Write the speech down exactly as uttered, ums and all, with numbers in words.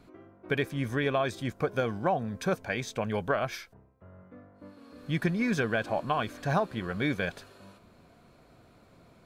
But if you've realised you've put the wrong toothpaste on your brush, you can use a red-hot knife to help you remove it.